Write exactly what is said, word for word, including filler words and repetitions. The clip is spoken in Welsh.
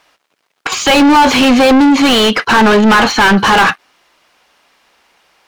Theimlodd hi ddim yn ddig pan oedd Martha'n para.